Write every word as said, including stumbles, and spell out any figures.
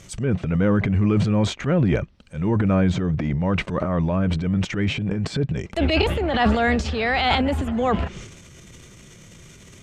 Smith, an American who lives in Australia, an organizer of the March for Our Lives demonstration in Sydney. The biggest thing that I've learned here, and this is more